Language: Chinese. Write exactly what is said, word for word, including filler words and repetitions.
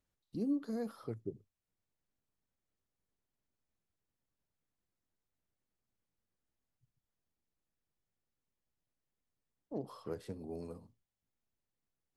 应该喝水。不核心功能。